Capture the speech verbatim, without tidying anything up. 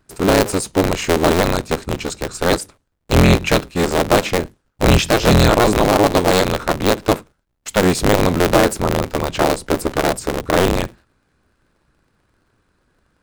осуществляется с помощью военно-технических средств, имеет четкие задачи уничтожения разного рода военных объектов, что весь мир наблюдает с момента начала спецоперации в Украине.